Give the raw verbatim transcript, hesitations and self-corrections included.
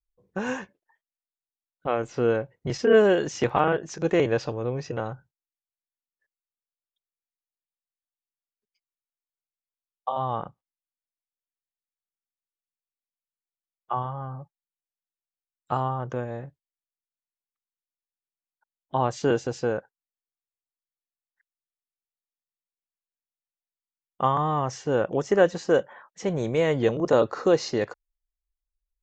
啊，是，你是喜欢这个电影的什么东西呢？啊，啊，啊，对，哦，是是是，啊，是，我记得就是而且里面人物的刻写